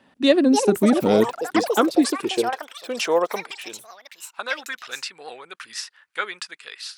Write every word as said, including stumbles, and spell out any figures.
The evidence that we've heard is amply sufficient to ensure a conviction, and there will be plenty more when the police go into the case.